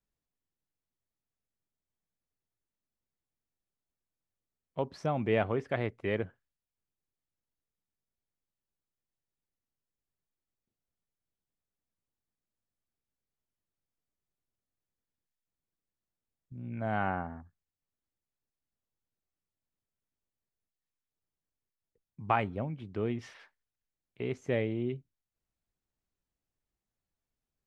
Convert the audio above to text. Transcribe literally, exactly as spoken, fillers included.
Opção B, arroz carreteiro. Na Baião de dois. Esse aí